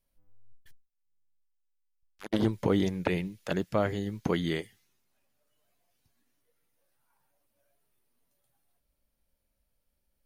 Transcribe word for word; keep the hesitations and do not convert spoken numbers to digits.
குறியும் பொய் என்றேன் தலைப்பாகையும் பொய்யே.